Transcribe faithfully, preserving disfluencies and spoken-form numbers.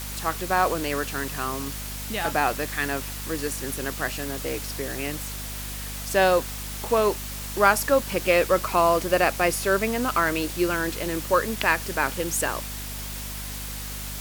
talked about when they returned home. Yeah. About the kind of resistance and oppression that they experienced. So, quote, Roscoe Pickett recalled that by serving in the Army, he learned an important fact about himself.